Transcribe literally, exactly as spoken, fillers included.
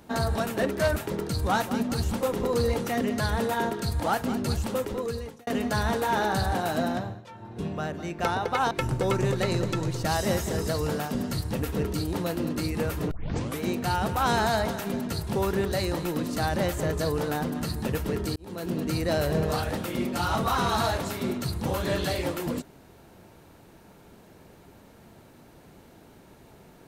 वंदन करू स्वाती पुष्प फुले चरणाला, स्वाती पुष्प फुले चरणाला। उंबारली गावा कोरलय हुशार सजवला गणपती मंदिर, उंबारली गावाची कोरलय हुशार सजवला गणपती मंदिर, उंबारली गावाची कोरलय हुशार।